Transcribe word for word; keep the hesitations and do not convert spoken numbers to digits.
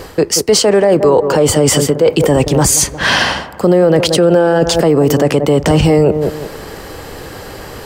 スペシャルライブを開催させていただきます。このような貴重な機会をいただけて大変